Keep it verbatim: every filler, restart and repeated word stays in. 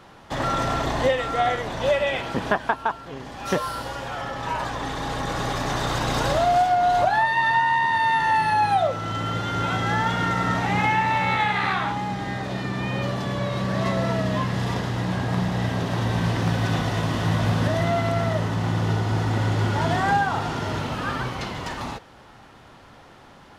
Get it, baby, get it!